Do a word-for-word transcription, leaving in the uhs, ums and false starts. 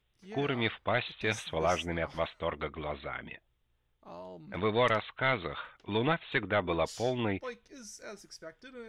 с курами в пасти с влажными от восторга глазами. В его рассказах луна всегда была полной,